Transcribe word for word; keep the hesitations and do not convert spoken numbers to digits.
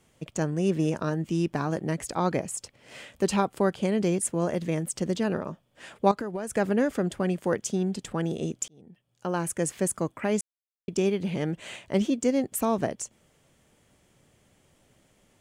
Mike Dunleavy on the ballot next August. The top four candidates will advance to the general. Walker was governor from twenty fourteen to twenty eighteen. Alaska's fiscal crisis predated him, and he didn't solve it.